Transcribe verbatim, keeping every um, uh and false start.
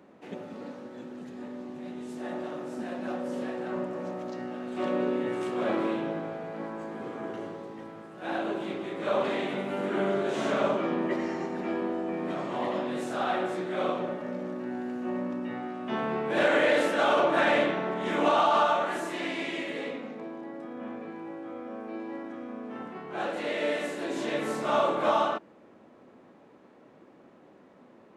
Smoke on.